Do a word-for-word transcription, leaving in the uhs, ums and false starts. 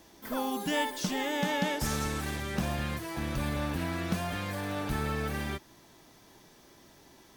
Codeces.